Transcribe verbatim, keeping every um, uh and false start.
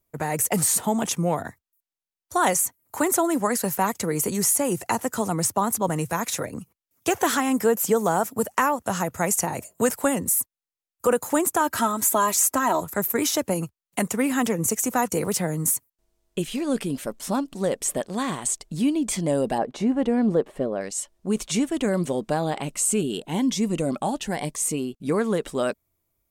bags, and so much more. Plus, Quince only works with factories that use safe, ethical, and responsible manufacturing. Get the high-end goods you'll love without the high price tag with Quince. Go to quince.com slash style for free shipping and three sixty-five day returns. If you're looking for plump lips that last, you need to know about Juvederm lip fillers. With Juvederm Volbella X C and Juvederm Ultra X C, your lip look